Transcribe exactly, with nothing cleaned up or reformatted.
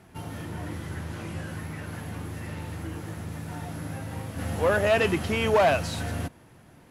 We're headed to Key West.